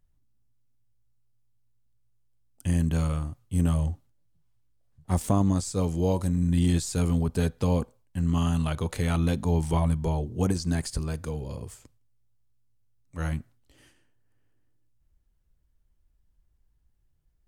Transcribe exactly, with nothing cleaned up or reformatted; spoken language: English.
And, uh, you know, I found myself walking into year seven with that thought in mind, like, okay, I let go of volleyball. What is next to let go of? Right?